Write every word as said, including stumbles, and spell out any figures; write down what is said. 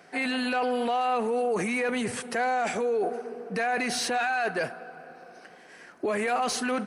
إلا الله هي مفتاح دار السعادة، وهي أصل